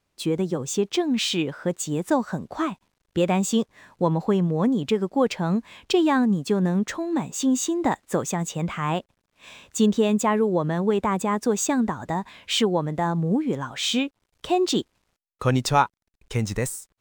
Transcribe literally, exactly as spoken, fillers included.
觉得有些正式和节奏很快，别担心，我们会模拟这个过程，这样你就能充满信心地走向前台。今天加入我们为大家做向導的是我们的母语老师 Kenji。こんにちは、Kenjiです。